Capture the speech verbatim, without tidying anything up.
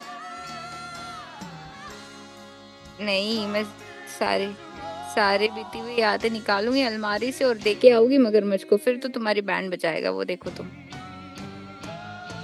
नहीं, मैं सारे सारे बीती हुई यादें निकालूँगी अलमारी से और देके आऊँगी मगरमच्छ को, फिर तो तुम्हारी बैंड बजाएगा वो देखो तुम।